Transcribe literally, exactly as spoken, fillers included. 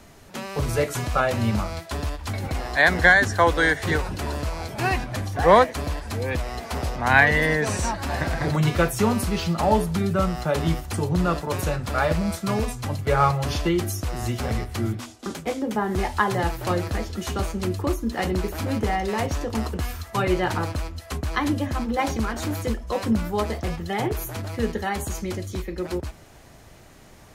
und sechs Teilnehmer. And guys, how do you feel? Good. Good? Good. Nice. Kommunikation zwischen Ausbildern verlief zu hundert Prozent reibungslos und wir haben uns stets sicher gefühlt. Am Ende waren wir alle erfolgreich und schlossen den Kurs mit einem Gefühl der Erleichterung und Freude ab. Einige haben gleich im Anschluss den Open Water Advanced für dreißig Meter Tiefe gebucht.